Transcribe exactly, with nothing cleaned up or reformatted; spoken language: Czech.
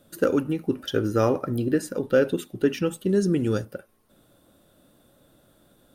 jste odněkud převzal a nikde se o této skutečnosti nezmiňujete.